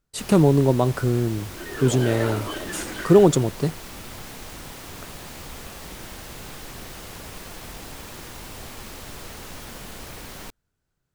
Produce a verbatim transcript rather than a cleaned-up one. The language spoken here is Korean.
시켜 먹는 것만큼 요즘에 그런 건 좀 어때?